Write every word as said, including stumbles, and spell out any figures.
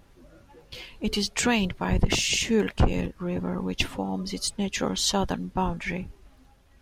It is drained by the Schuylkill River which forms its natural southern boundary.